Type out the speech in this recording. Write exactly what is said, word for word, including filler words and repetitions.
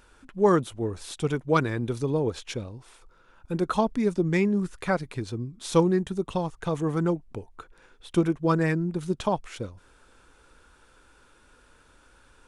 Wordsworth stood at one end of the lowest shelf, and a copy of the Maynooth Catechism, sewn into the cloth cover of a notebook, stood at one end of the top shelf.